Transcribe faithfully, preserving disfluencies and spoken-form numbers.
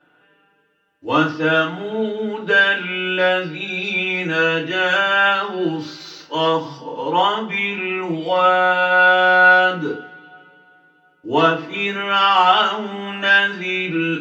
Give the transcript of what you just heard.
وثمود الذين جابوا الصخر بالواد وفرعون ذي